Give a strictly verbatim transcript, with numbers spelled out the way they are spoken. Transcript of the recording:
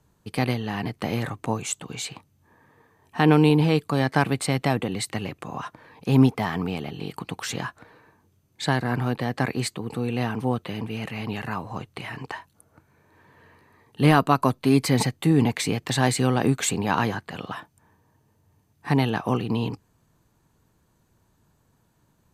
kädellään, että Eero poistuisi. Hän on niin heikko ja tarvitsee täydellistä lepoa, ei mitään mielenliikutuksia. Sairaanhoitajatar istuutui Lean vuoteen viereen ja rauhoitti häntä. Lea pakotti itsensä tyyneksi, että saisi olla yksin ja ajatella. Hänellä oli niin